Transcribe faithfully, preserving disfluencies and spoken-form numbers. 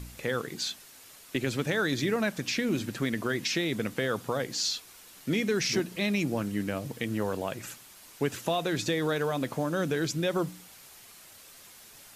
carries. Because with Harry's, you don't have to choose between a great shave and a fair price. Neither should anyone you know in your life. With Father's Day right around the corner, there's never